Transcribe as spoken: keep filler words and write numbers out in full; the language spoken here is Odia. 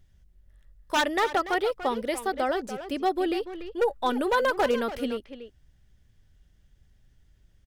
କର୍ଣ୍ଣାଟକରେ କଂଗ୍ରେସ ଦଳ ଜିତିବ ବୋଲି ମୁଁ ଅନୁମାନ କରିନଥିଲି।